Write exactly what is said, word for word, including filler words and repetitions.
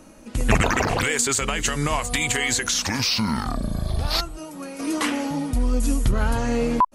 This is a Nitro North D Js exclusive.